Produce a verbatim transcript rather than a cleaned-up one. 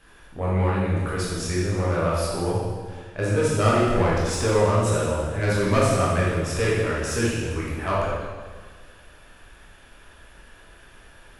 One morning in the Christmas season when I left school, as Miss Nutty Point is still unsettled, and as we must not make a mistake in our decision if we can help it,